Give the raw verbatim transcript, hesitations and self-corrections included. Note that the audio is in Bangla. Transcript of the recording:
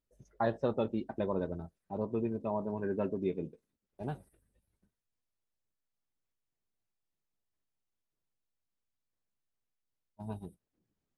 ফাইভ ছাড়া তো আর কি অ্যাপ্লাই করা যাবে না, আর ততদিনে তো আমাদের মনে রেজাল্টও দিয়ে ফেলবে, তাই না? হ্যাঁ হ্যাঁ।